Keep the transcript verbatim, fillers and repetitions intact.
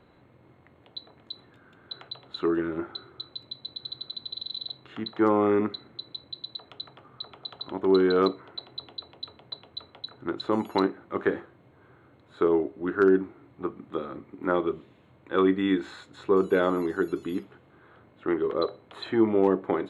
So we're going to keep going all the way up. And at some point, okay, so we heard the, the now the L E D is slowed down and we heard the beep. So we're going to go up two more points.